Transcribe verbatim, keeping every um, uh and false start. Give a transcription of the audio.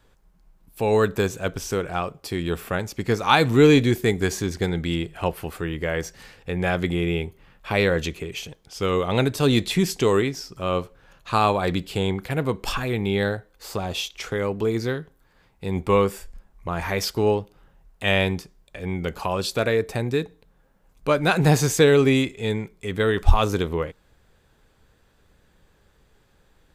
forward this episode out to your friends, because I really do think this is going to be helpful for you guys in navigating higher education. So I'm going to tell you two stories of how I became kind of a pioneer slash trailblazer in both my high school and in the college that I attended, but not necessarily in a very positive way.